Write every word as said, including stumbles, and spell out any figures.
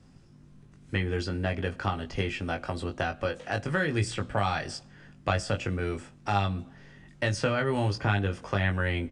maybe there's a negative connotation that comes with that, but at the very least surprised by such a move. Um, and so everyone was kind of clamoring